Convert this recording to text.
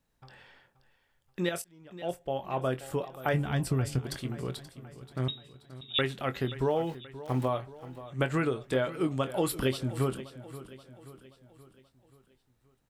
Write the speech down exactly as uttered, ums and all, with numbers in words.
in erster Linie Aufbauarbeit für einen Einzelwrestler betrieben wird. Ja. Rated R K Bro haben wir Matt Riddle, der irgendwann ausbrechen wird.